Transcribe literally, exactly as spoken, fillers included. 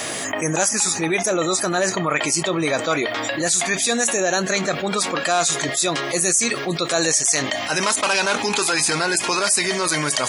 Tendrás que suscribirte a los dos canales como requisito obligatorio. Las suscripciones te darán treinta puntos por cada suscripción, es decir, un total de sesenta. Además, para ganar puntos adicionales podrás seguirnos en nuestra